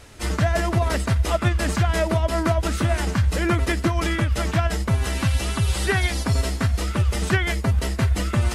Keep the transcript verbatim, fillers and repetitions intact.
There it was, up in the sky, while we're over there. It looked at Dolly if I got it. Sing it, sing it.